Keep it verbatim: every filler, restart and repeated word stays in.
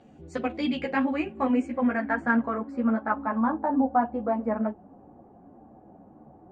Seperti diketahui, Komisi Pemberantasan Korupsi menetapkan mantan Bupati Banjarnegara